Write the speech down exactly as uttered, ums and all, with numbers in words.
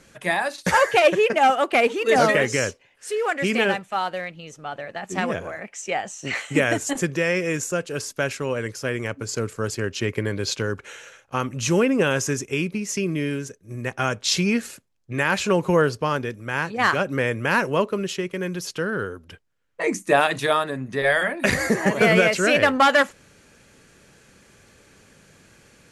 Cash? Okay, he knows. Okay, he knows. Okay, good. So you understand I'm father and he's mother. That's how yeah. it works. Yes. Yes. Today is such a special and exciting episode for us here at Shaken and Disturbed. Um, joining us is A B C News uh, Chief National Correspondent Matt yeah. Gutman. Matt, welcome to Shaken and Disturbed. Thanks, da- John and Darren. yeah, yeah. That's right. See the mother.